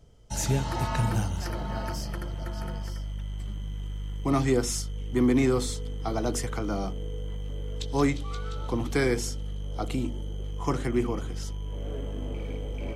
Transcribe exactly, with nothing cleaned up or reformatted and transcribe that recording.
Buenos días, bienvenidos a Galaxia Escaldada. Hoy, con ustedes, aquí, Jorge Luis Borges.